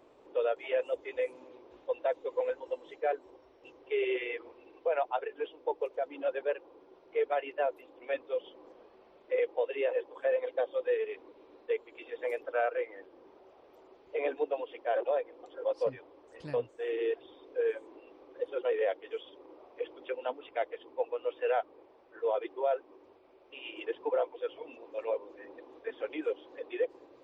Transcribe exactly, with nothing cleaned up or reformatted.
todavía no tienen contacto con el mundo musical, y que, bueno, abrirles un poco el camino de ver qué variedad de instrumentos eh, podrían escoger en el caso de, de que quisiesen entrar en el, en el mundo musical, ¿no? En el conservatorio. Sí, claro. Entonces, eh, esa es la idea, que ellos escuchen una música que supongo no será lo habitual y descubran, pues eso, un mundo nuevo de, de sonidos en directo.